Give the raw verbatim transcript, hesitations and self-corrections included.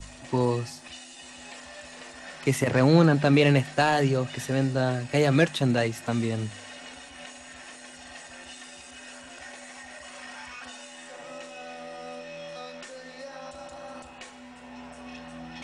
Pues, que se reúnan también en estadios, que se venda, que haya merchandise también.